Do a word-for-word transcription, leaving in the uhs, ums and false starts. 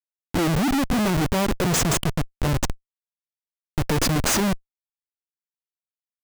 Необхідно промовляти російські підтримки. Отець Максим